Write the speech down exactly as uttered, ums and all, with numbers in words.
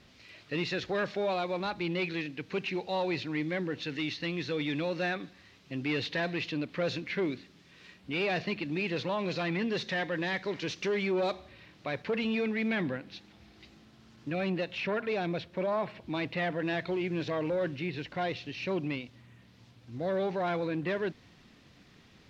Then he says, wherefore I will not be negligent to put you always in remembrance of these things, though you know them, and be established in the present truth. Yea, I think it meet, as long as I'm in this tabernacle, to stir you up by putting you in remembrance, knowing that shortly I must put off my tabernacle, even as our Lord Jesus Christ has showed me. Moreover, I will endeavor